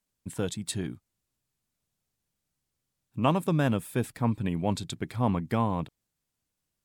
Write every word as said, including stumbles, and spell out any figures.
thirty-two. None of the men of Fifth Company wanted to become a guard.